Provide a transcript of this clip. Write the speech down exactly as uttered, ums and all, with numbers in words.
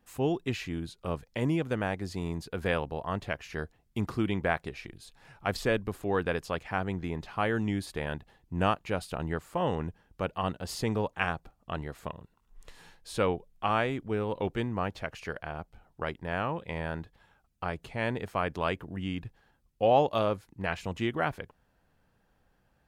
full issues of any of the magazines available on Texture, including back issues. I've said before that it's like having the entire newsstand not just on your phone, but on a single app on your phone. So I will open my Texture app right now, and I can, if I'd like, read all of National Geographic.